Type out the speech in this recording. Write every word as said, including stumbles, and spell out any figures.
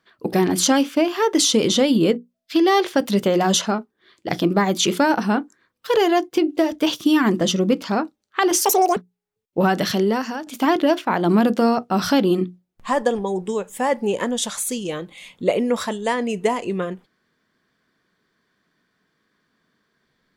وكانت شايفة هذا الشيء جيد خلال فترة علاجها، لكن بعد شفائها قررت تبدأ تحكي عن تجربتها على السوشيال ميديا، وهذا خلاها تتعرف على مرضى آخرين. هذا الموضوع فادني أنا شخصياً لأنه خلاني دائماً